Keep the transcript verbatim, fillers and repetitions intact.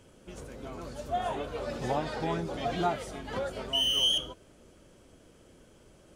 One point plus.